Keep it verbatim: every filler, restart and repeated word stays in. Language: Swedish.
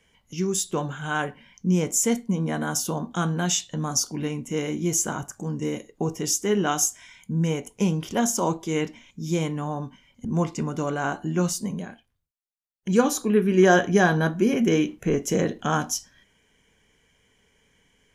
just de här nedsättningarna som annars man skulle inte gissa att kunde återställas med enkla saker genom multimodala lösningar. Jag skulle vilja gärna be dig, Peter, att